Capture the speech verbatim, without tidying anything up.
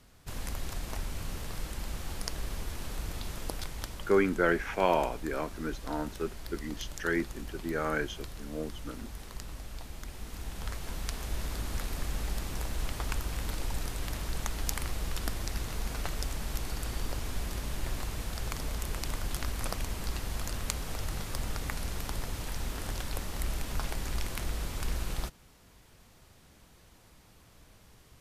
Going very far, the alchemist answered, looking straight into the eyes of the horseman.